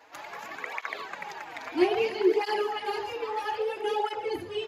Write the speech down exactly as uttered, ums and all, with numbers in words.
Ladies and gentlemen, I think a lot of you know what this means.